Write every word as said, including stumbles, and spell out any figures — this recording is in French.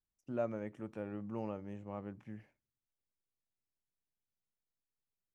Slam avec l'autre, là, le blond, là, mais je me rappelle plus.